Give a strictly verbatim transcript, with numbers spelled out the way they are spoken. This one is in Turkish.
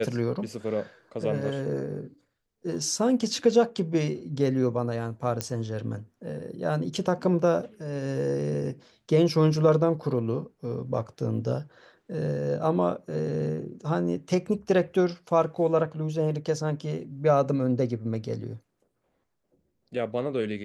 hatırlıyorum. bir sıfıra kazandılar. Ee, e, sanki çıkacak gibi geliyor bana yani Paris Saint-Germain. Ee, yani iki takım da e, genç oyunculardan kurulu e, baktığında. Ee, ama e, hani teknik direktör farkı olarak Luis Enrique sanki bir adım önde gibime geliyor. Ya bana da öyle